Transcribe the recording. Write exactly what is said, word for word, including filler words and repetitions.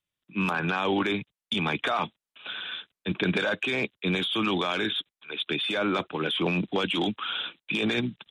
Manaure y Maicao. Entenderá que en estos lugares, en especial la población wayuu, tienen